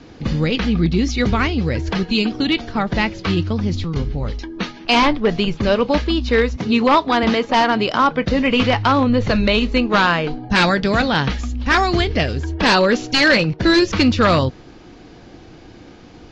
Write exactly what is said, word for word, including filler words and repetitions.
Greatly reduce your buying risk with the included Carfax Vehicle History Report. And with these notable features, you won't want to miss out on the opportunity to own this amazing ride. Power door locks, power windows, power steering, cruise control.